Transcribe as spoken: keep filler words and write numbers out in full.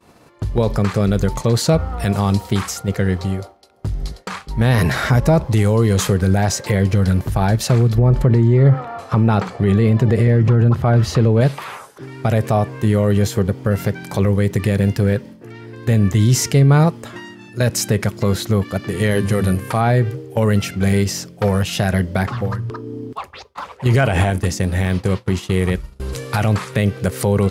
Welcome to another close-up and on-feet sneaker review. Man, I thought the Oreos were the last Air Jordan fives I would want for the year. I'm not really into the Air Jordan five silhouette, but I thought the Oreos were the perfect colorway to get into it. Then these came out. Let's take a close look at the Air Jordan five Orange Blaze or Shattered Backboard. You gotta have this in hand to appreciate it. I don't think the photos